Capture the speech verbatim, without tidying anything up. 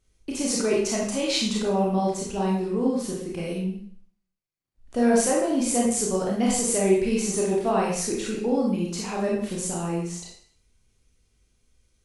It is a great temptation to go on multiplying the rules of the game. There are so many sensible and necessary pieces of advice which we all need to have emphasized.